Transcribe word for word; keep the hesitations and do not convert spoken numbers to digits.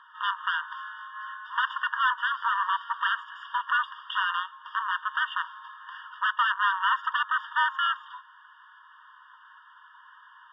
Much of the content on Lost the West is sneakers, training, and repetition. We're finding most of it this process